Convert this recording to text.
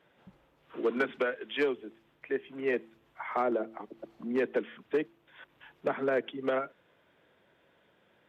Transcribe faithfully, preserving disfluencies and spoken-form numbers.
والنسبة تجاوزت ثلاثمئة حالة، مئة ألف ميت. نحن كما